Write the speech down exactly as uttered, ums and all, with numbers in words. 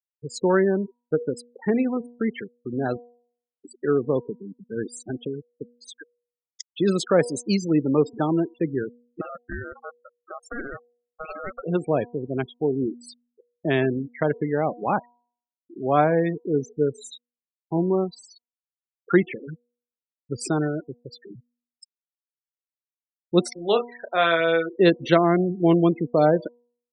historian that this penniless preacher from Nazareth is irrevocably the very center of history. Jesus Christ is easily the most dominant figure in his life over the next four weeks. And try to figure out why. Why is this homeless preacher the center of history? Let's look uh, at John one, one through five.